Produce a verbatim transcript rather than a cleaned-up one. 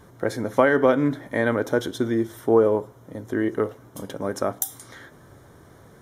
Pressing the fire button, and I'm going to touch it to the foil in three. Oh, let me turn the lights off.